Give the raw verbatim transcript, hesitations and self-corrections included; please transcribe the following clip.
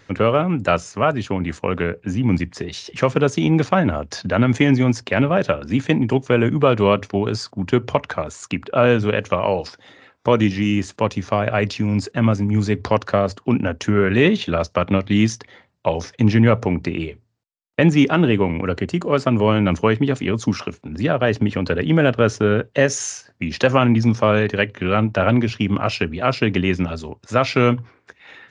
Und Hörer, das war sie schon, die Folge siebenundsiebzig. Ich hoffe, dass sie Ihnen gefallen hat. Dann empfehlen Sie uns gerne weiter. Sie finden die Druckwelle überall dort, wo es gute Podcasts gibt. Also etwa auf Podigy, Spotify, iTunes, Amazon Music, Podcast und natürlich, last but not least, auf ingenieur punkt de. Wenn Sie Anregungen oder Kritik äußern wollen, dann freue ich mich auf Ihre Zuschriften. Sie erreichen mich unter der E-Mail-Adresse s, wie Stefan in diesem Fall, direkt daran geschrieben, Asche wie Asche, gelesen also Sasche,